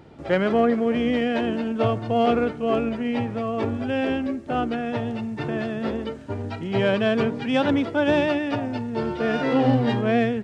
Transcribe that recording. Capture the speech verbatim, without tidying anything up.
Que me voy muriendo por tu olvido lentamente y en el frío de mi frente tu beso